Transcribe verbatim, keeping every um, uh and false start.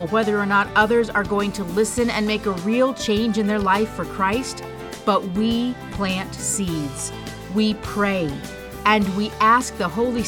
whether or not others are going to listen and make a real change in their life for Christ, but we plant seeds. We pray, and we ask the Holy